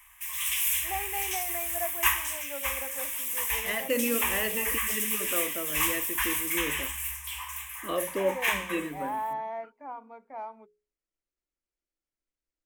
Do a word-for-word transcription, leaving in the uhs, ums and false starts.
नहीं नहीं नहीं नहीं मेरा क्वेश्चन चेंज हो गया, मेरा क्वेश्चन चेंज हो गया। ऐसे नहीं, ऐसे चेंज नहीं होता होता भाई, ऐसे चेंज नहीं होता। अब तो ऑप्शन दे दी भाई।